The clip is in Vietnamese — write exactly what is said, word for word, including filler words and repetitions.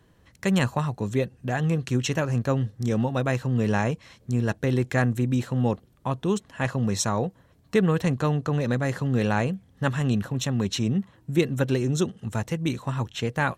Các nhà khoa học của viện đã nghiên cứu chế tạo thành công nhiều mẫu máy bay không người lái như là Pelican V B không một, Ortus hai không một sáu. Tiếp nối thành công công nghệ máy bay không người lái, năm hai không một chín, Viện Vật lý ứng dụng và Thiết bị khoa học chế tạo